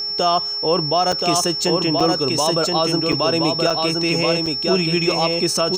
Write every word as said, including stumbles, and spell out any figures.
और भारत के सचिन तेंदुलकर बाबर आजम के बारे में क्या कहते हैं, पूरी वीडियो आपके साथ